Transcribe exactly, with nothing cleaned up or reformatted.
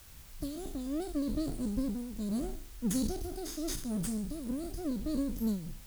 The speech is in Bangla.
যেটা থেকে শেষ পর্যন্ত গ্রন্থ লিপির রূপ নেয়।